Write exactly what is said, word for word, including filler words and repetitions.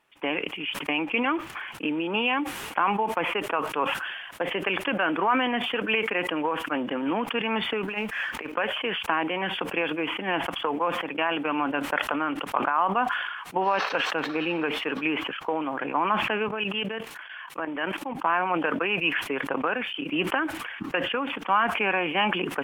iš tvenkinio į Miniją. Tam buvo pasitelktos, pasitelkti bendruomenės siurbliai, Kretingos vandenų turimi siurbliai. Taip pat šeštadienį su priešgaisrinės apsaugos ir gelbėjimo departamento pagalba buvo atvežtas galingas siurblys iš Kauno rajono savivaldybės. Vandens pumpavimo darbai vyksta ir dabar šį rytą, tačiau situacija yra ženkliai